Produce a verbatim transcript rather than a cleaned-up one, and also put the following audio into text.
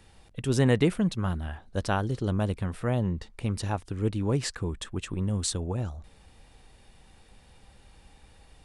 It was in a different manner that our little American friend came to have the ruddy waistcoat which we know so well.